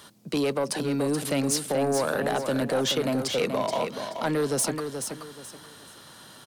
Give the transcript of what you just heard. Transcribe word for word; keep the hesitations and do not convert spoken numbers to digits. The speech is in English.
be able to be move things forward at the negotiating table under the